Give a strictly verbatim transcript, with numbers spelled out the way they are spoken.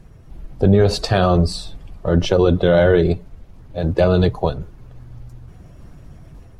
The nearest towns are Gellideri and Daliniquin.